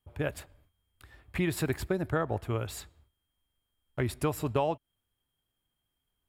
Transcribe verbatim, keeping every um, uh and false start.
pit. Peter said, explain the parable to us. Are you still so dull?